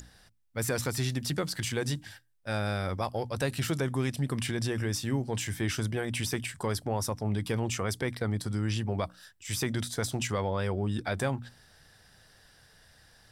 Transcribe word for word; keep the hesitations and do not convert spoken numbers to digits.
Bah, c'est la stratégie des petits pas, parce que tu l'as dit. Euh, bah, t'as quelque chose d'algorithmique, comme tu l'as dit avec le S E O. Quand tu fais les choses bien et que tu sais que tu corresponds à un certain nombre de canons, tu respectes la méthodologie, bon bah, tu sais que de toute façon, tu vas avoir un R O I à terme.